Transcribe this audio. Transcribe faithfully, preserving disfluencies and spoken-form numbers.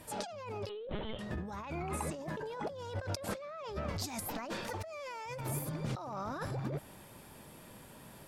candy. One sip and you'll be able to fly, just like the birds. Or